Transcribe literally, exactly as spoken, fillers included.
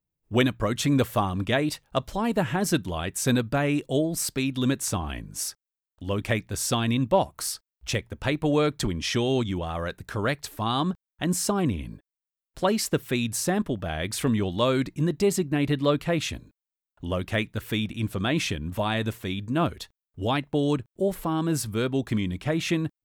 When approaching the farm gate, apply the hazard lights and obey all speed limit signs. Locate the sign-in box, check the paperwork to ensure you are at the correct farm, and sign in. Place the feed sample bags from your load in the designated location. Locate the feed information via the feed note, whiteboard, or farmer's verbal communication